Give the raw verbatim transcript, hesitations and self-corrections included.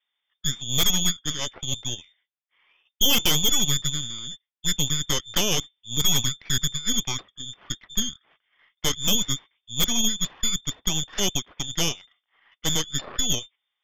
is literally an actual ghost. Or by literally do we mean we believe that God literally created the universe in six days, that Moses literally received the stone tablets from God, and that Yeshua